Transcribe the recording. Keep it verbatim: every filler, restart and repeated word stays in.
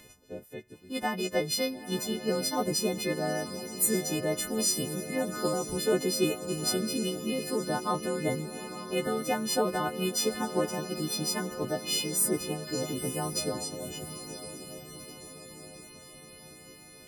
意大利本身已经有效地限制了自己的出行，任何不受这些隐形居民约束的澳洲人，也都将受到与其他国家和地区相同的十四天隔离的要求。